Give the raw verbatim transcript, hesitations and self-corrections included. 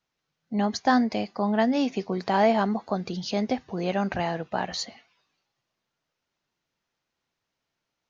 No obstante, con grandes dificultades ambos contingentes pudieron reagruparse.